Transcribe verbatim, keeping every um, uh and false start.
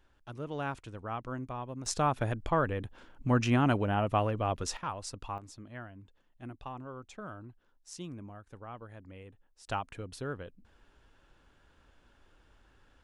A little after the robber and Baba Mustapha had parted, Morgiana went out of Ali Baba's house upon some errand, and upon her return, seeing the mark the robber had made, stopped to observe it.